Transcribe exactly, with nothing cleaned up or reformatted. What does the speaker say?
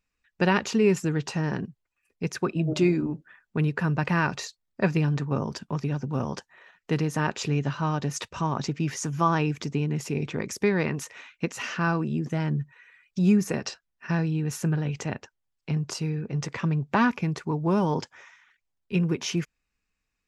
but actually is the return. It's what you do when you come back out of the underworld or the other world that is actually the hardest part. If you've survived the initiator experience, it's how you then use it, how you assimilate it into, into coming back into a world in which you